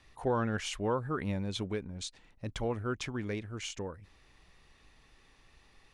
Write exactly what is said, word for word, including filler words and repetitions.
Coroner swore her in as a witness and told her to relate her story.